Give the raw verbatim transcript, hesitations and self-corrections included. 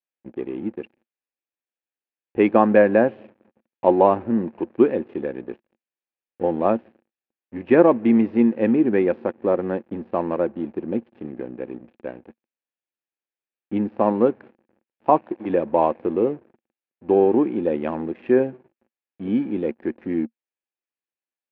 gereğidir. Peygamberler Allah'ın kutlu elçileridir. Onlar, Yüce Rabbimizin emir ve yasaklarını insanlara bildirmek için gönderilmişlerdir. İnsanlık, hak ile batılı, doğru ile yanlışı, iyi ile kötüyü